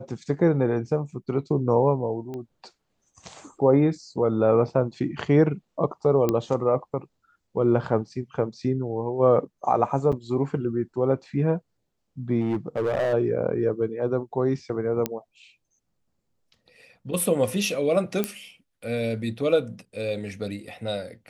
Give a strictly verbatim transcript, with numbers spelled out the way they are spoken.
تفتكر ان الانسان فطرته ان هو مولود كويس، ولا مثلا في خير اكتر ولا شر اكتر، ولا خمسين خمسين وهو على حسب الظروف اللي بيتولد فيها بيبقى بقى يا يا بني ادم كويس يا بني ادم وحش؟ بص، هو مفيش اولا طفل آه، بيتولد آه، مش بريء. احنا